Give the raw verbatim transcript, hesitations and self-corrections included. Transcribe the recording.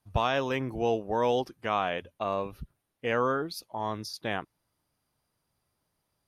Bilingual World Guide of Errors on Stamp